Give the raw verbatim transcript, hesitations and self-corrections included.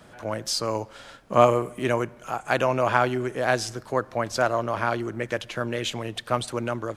point. So, uh, you know, it, I don't know how you, as the court points out, I don't know how you would make that determination when it comes to a number of